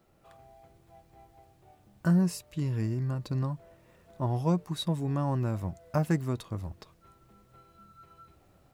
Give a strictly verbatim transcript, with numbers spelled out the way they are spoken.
Inspirez maintenant en repoussant vos mains en avant avec votre ventre.